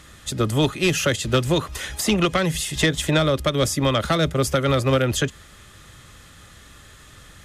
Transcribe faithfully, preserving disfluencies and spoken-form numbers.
do dwóch i sześć do dwóch. W singlu pań w ćwierćfinale odpadła Simona Halep, rozstawiona z numerem trzecim.